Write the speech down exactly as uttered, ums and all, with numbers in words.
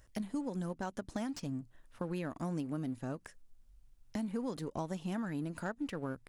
And who will know about the planting, for we are only women folk? And who will do all the hammering and carpenter work?